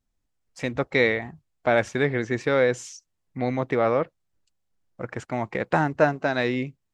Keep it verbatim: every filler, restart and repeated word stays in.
Siento que para hacer ejercicio es muy motivador porque es como que tan, tan, tan ahí.